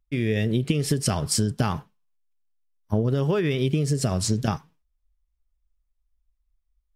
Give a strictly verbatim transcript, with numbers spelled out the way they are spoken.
会员一定是早知道，我的会员一定是早知道。